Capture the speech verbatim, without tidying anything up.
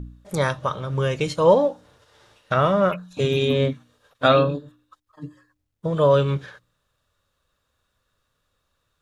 nhà khoảng là mười cây số. Đó thì ờ đúng rồi.